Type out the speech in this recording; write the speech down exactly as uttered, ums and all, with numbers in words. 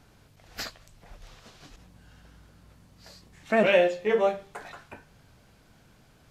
Fred. Fred, here, boy.